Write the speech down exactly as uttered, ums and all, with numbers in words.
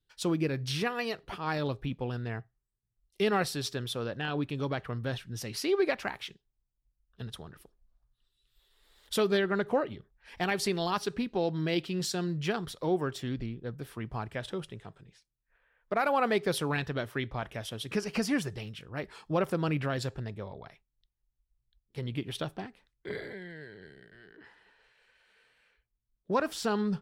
So we get a giant pile of people in there in our system so that now we can go back to our investors and say, see, we got traction. And it's wonderful. So they're going to court you. And I've seen lots of people making some jumps over to the, the free podcast hosting companies. But I don't want to make this a rant about free podcast hosting because, because here's the danger, right? What if the money dries up and they go away? Can you get your stuff back? What if some